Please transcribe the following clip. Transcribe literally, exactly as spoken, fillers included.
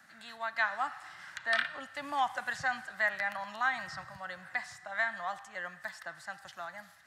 Yoagawa. Den ultimata present väljer online som kommer vara din bästa vän och alltid ger de bästa presentförslagen.